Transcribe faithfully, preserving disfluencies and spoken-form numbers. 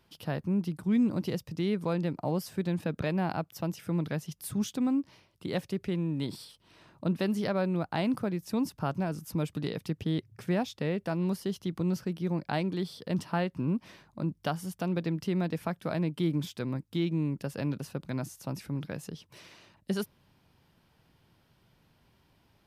Die Grünen und die S P D wollen dem Aus für den Verbrenner ab zwanzig fünfunddreißig zustimmen, die F D P nicht. Und wenn sich aber nur ein Koalitionspartner, also zum Beispiel die F D P, querstellt, dann muss sich die Bundesregierung eigentlich enthalten. Und das ist dann bei dem Thema de facto eine Gegenstimme gegen das Ende des Verbrenners zwanzig fünfunddreißig. Es ist